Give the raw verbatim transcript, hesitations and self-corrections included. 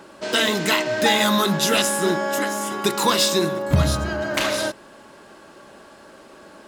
Thing goddamn undressing. The question.